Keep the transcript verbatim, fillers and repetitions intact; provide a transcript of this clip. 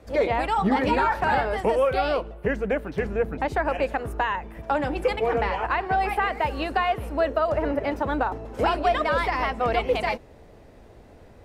Skate. Yeah. We don't let our friends oh, escape. No, no. Here's the difference. Here's the difference. I sure hope he comes back. Oh no, he's gonna come back. I'm really sad that you guys would vote him into limbo. We would not have voted him.